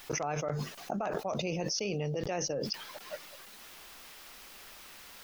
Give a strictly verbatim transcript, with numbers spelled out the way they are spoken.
the driver about what he had seen in the desert.